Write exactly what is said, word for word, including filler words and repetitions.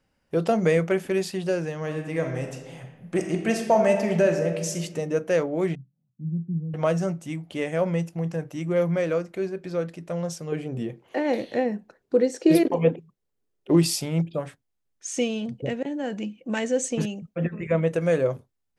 Eu também, eu prefiro esses desenhos mais de antigamente. Pri- E principalmente os desenhos que se estendem até hoje. Os episódios mais antigos, que é realmente muito antigo, é o melhor do que os episódios que estão lançando hoje em dia. É, é. Por isso que, Principalmente os Simpsons. sim, é verdade. Mas Os assim, episódios de antigamente é melhor.